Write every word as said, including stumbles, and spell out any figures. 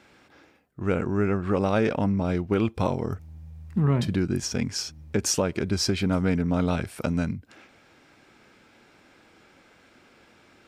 re- re- rely on my willpower right. to do these things. It's like a decision I've made in my life, and then